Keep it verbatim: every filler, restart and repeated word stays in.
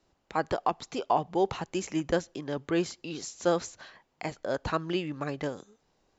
but the honesty of both parties leaders in a brace each serves as a timely reminder